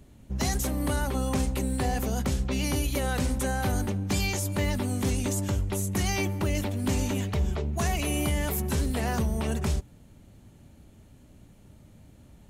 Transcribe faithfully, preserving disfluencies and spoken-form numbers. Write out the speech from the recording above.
Then tomorrow it can never be undone. These memories will stay with me way after now.